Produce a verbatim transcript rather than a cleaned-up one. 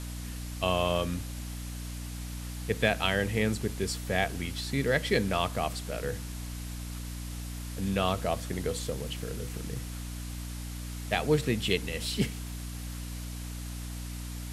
Um, get that Iron Hands with this Fat Leech Seed, or actually a knockoff's better. A knockoff's gonna go so much further for me. That was legitness.